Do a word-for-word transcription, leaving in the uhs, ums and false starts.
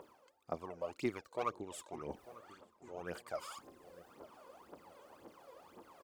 אבל הוא מרכיב את כל הקורס כולו, והוא הולך כך.